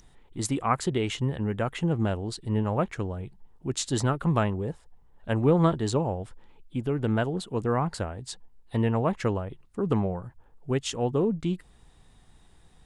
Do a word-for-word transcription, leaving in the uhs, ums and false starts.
is the oxidation and reduction of metals in an electrolyte which does not combine with, and will not dissolve, either the metals or their oxides, and an electrolyte, furthermore, which, although de